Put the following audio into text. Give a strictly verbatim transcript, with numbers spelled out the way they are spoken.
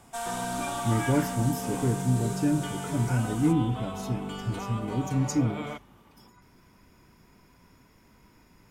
美国从此对中国艰苦抗战的英勇表现产生由衷敬意。